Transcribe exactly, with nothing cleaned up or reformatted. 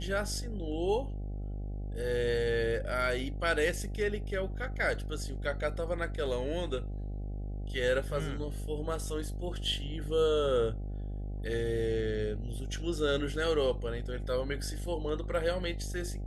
já assinou. É, aí parece que ele quer o Kaká. Tipo assim, o Kaká tava naquela onda que era fazendo hum. uma formação esportiva é, nos últimos anos na Europa, né? Então ele tava meio que se formando pra realmente ser esse